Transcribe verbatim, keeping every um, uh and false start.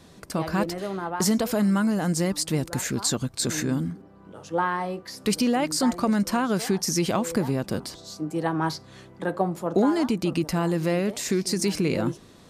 TikTok hat, sind auf einen Mangel an Selbstwertgefühl zurückzuführen. Durch die Likes und Kommentare fühlt sie sich aufgewertet. Ohne die digitale Welt fühlt sie sich leer.